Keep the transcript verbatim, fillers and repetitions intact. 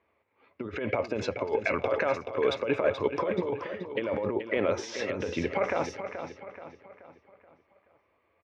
Du kan finde Papsnenser på Apple Podcast, på Spotify, på Podimo, eller hvor du ellers henter dine podcasts.